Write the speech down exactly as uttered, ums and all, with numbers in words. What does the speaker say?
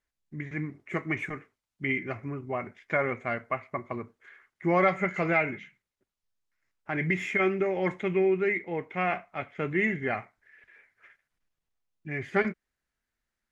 Bizim çok meşhur bir lafımız var. Stereotip, basmakalıp. Coğrafya kaderdir. Hani biz şu anda Orta Doğu'da, Orta Asya'dayız ya. E, sen